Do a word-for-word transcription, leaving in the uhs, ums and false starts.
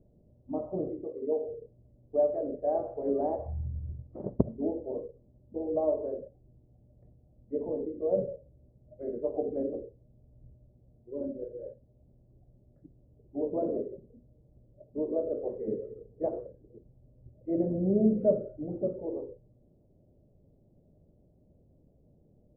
más jovencito que yo, fue a Afganistán, fue a Irak, anduvo por todos lados él. Bien jovencito él, regresó completo. Tuvo suerte, tuvo suerte porque ya tienen muchas, muchas cosas.